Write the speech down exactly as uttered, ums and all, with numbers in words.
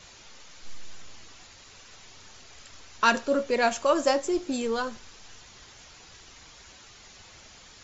Артур Пирожков зацепила.